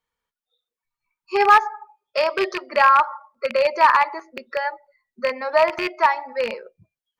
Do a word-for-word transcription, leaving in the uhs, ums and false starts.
He was able to graph the data and thus become the novelty time wave.